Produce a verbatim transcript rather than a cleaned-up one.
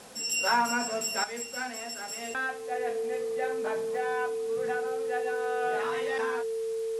रामदुष्टविप्रणे समेतात्ययन्नित्यं भक्त्या पुरुषमं जया